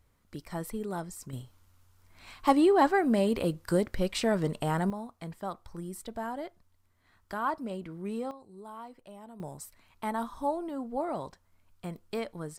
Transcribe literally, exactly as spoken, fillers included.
because he loves me. Have you ever made a good picture of an animal and felt pleased about it? God made real live animals and a whole new world, and it was